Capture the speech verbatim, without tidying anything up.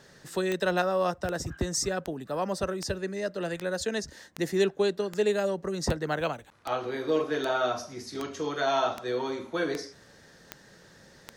fue trasladado hasta la asistencia pública. Vamos a revisar de inmediato las declaraciones de Fidel Cueto, delegado provincial de Marga Marga. Alrededor de las dieciocho horas de hoy jueves,